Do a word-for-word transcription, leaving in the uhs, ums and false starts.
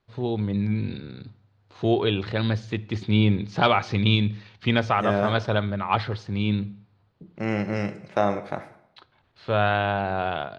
فوق من فوق الخمس ست سنين سبع سنين، في ناس اعرفها يا مثلا من عشر سنين. امم فاهمك فاهم. ف